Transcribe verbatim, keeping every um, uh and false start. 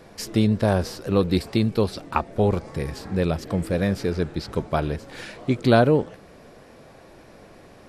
distintas, los distintos aportes de las conferencias episcopales. Y claro,